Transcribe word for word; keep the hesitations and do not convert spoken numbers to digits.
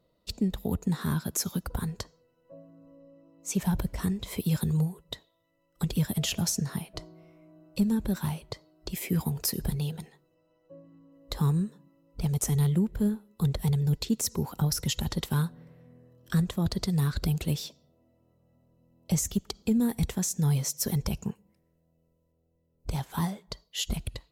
leuchtend roten Haare zurückband. Sie war bekannt für ihren Mut und ihre Entschlossenheit, immer bereit, die Führung zu übernehmen. Tom, der mit seiner Lupe und einem Notizbuch ausgestattet war, antwortete nachdenklich: Es gibt immer etwas Neues zu entdecken. Der Wald steckt